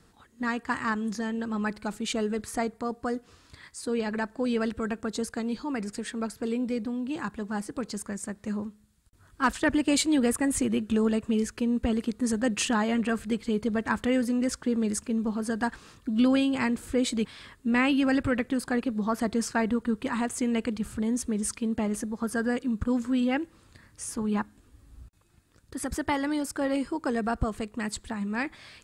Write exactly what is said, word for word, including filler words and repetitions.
Nykaa, Amazon, Mamaearth का official website purple. सो ये अगर आपको ये वाली प्रोडक्ट परचेस करनी हो, मैं डिस्क्रिप्शन बॉक्स पे लिंक दे दूंगी, आप लोग वहाँ से परचेस कर सकते हो। After application you guys can see the glow, like मेरी स्किन पहले कितनी ज़्यादा ड्राई एंड रफ दिख रही थी, but after using this cream मेरी स्किन बहुत ज़्यादा ग्लोइंग एंड फ्रेश दिख। मैं ये वाले प्रोडक्ट यूज़ करके बहुत सेटिस्फाइड हूँ, क्योंकि I have seen like a difference, मेरी स्किन पहले से बहुत ज़्यादा इंप्रूव हुई है। सो या तो सबसे पहले मैं यूज़ कर रही हूँ कलर बार परफेक्ट मैच प्राइमर।